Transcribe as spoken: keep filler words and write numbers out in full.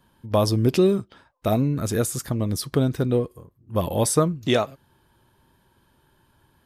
war so mittel. Dann, als erstes kam dann eine Super Nintendo, war awesome. Ja.